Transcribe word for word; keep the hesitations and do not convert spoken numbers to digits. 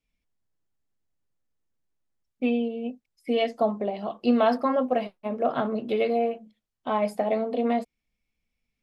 Sí, sí es complejo. Y más cuando, por ejemplo, a mí, yo llegué a estar en un trimestre